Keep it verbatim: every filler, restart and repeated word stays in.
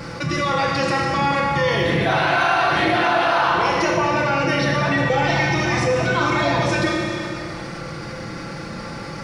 ರಾಜ್ಯ ಸರ್ಕಾರಕ್ಕೆ ರಾಜ್ಯಪಾಲರ ಆದೇಶಗಳನ್ನು ಗಾಳಿಗೆ ತೂರಿಸಿ